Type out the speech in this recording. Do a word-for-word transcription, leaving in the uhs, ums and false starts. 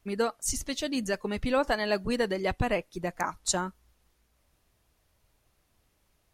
Mido si specializza come pilota nella guida degli apparecchi da caccia.